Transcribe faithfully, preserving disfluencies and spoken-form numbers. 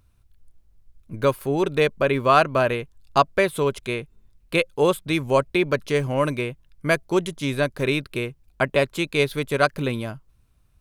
ਗ਼ਫੂਰ ਦੇ ਪਰਿਵਾਰ ਬਾਰੇ ਆਪੇ ਸੋਚ ਕੇ ਕਿ ਉਸ ਦੀ ਵਹੁਟੀ ਬੱਚੇ ਹੋਣਗੇ, ਮੈਂ ਕੁਝ ਚੀਜ਼ਾਂ ਖਰੀਦ ਕੇ ਅਟੈਚੀਕੇਸ ਵਿਚ ਰੱਖ ਲਈਆਂ.